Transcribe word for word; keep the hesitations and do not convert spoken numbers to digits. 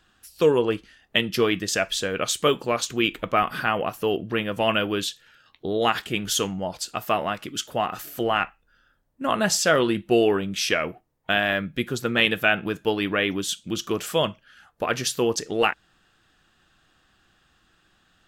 thoroughly enjoyed this episode. I spoke last week about how I thought Ring of Honor was lacking somewhat. I felt like it was quite a flat, not necessarily boring show, um, because the main event with Bully Ray was, was good fun, but I just thought it lacked